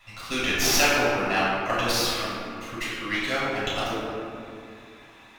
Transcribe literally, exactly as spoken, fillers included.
included several renowned artists from Puerto Rico and other